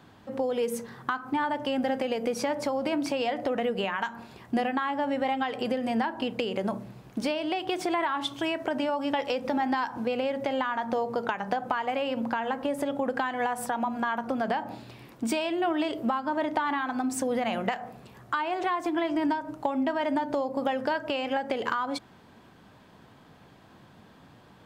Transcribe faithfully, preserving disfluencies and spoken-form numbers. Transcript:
Police അജ്ഞാത കേന്ദ്രത്തിൽ എത്തിച്ച് ചോദ്യം ചെയ്യൽ തുടരുകയാണ്. നിർണായക വിവരങ്ങൾ ഇതിൽ നിന്ന് കിട്ടിയിരുന്നു. ജയിലിലേക്ക് ചില രാഷ്ട്രീയ പ്രതിയോഗികൾ എത്തുമെന്ന വിലയിരുത്തലാണ് തോക്ക് കടത്ത്. പലരെയും കള്ളക്കേസിൽ കുടുക്കാനുള്ള ശ്രമം നടത്തുന്നത് ജയിലിനുള്ളിൽ വകവരുത്താനാണെന്നും സൂചനയുണ്ട്. അയൽ രാജ്യങ്ങളിൽ നിന്ന് കൊണ്ടുവരുന്ന തോക്കുകൾക്ക് കേരളത്തിൽ ആവശ്യം